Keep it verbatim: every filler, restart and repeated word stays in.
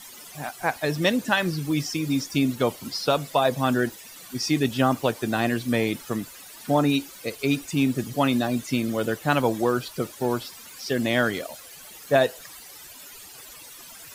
as many times as we see these teams go from sub five hundred, we see the jump like the Niners made from twenty eighteen to twenty nineteen, where they're kind of a worst to first scenario. That